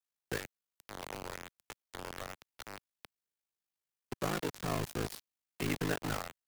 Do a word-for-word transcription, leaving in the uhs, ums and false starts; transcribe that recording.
The Bible tells us, even at night,